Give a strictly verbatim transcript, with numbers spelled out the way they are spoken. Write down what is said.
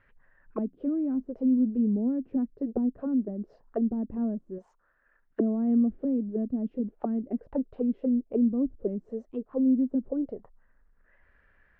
My curiosity would be more attracted by convents than by palaces, though I am afraid that I should find expectation in both places equally disappointed.